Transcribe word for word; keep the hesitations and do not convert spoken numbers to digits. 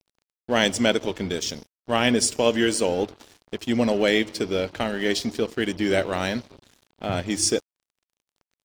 Ryan's medical condition. Ryan is twelve years old. If you want to wave to the congregation, feel free to do that, Ryan. Uh, he's sitting